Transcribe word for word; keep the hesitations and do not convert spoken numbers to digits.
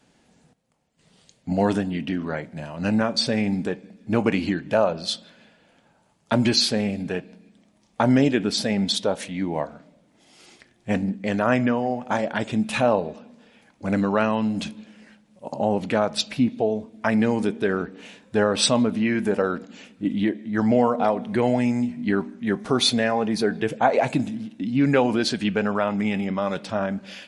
more than you do right now. And I'm not saying that nobody here does. I'm just saying that I'm made of the same stuff you are. And and I know, I, I can tell when I'm around all of God's people, I know that there there are some of you that are, you're, you're more outgoing, your your personalities are different. I, I can, you know this if you've been around me any amount of time.